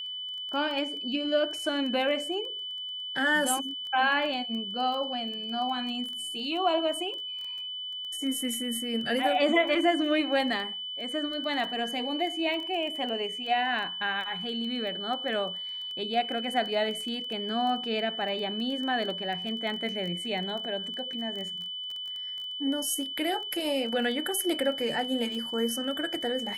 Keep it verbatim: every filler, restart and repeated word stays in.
¿Cómo es? You look so embarrassing. Ah, Don't sí, try and go when no one is see you, algo así. sí, sí, sí, sí. Ahorita. Ah, Esa, esa es muy buena, esa es muy buena, pero según decían que se lo decía a, a Hailey Bieber, ¿no? Pero ella creo que salió a decir que no, que era para ella misma, de lo que la gente antes le decía, ¿no? Pero ¿tú qué opinas de eso? No, sí, creo que, bueno, yo casi le creo que alguien le dijo eso, no creo que tal vez la